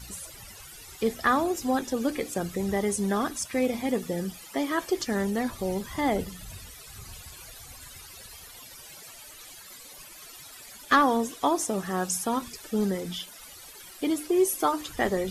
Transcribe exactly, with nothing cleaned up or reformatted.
If owls want to look at something that is not straight ahead of them, they have to turn their whole head. Owls also have soft plumage. It is these soft feathers